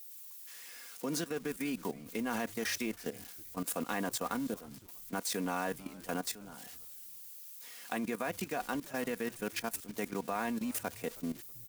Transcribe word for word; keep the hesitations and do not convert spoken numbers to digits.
Unsere Bewegung innerhalb der Städte und von einer zur anderen, national wie international. Ein gewaltiger Anteil der Weltwirtschaft und der globalen Lieferketten